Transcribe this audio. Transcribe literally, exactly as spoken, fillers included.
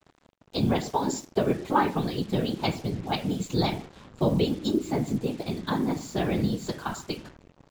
In response, the reply from the eatery has been widely slammed for being insensitive and unnecessarily sarcastic.